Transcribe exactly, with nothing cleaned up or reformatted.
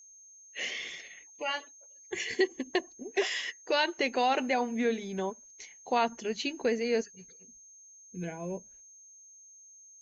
Qua- Quante corde ha un violino? quattro, cinque, sei o sette? Bravo.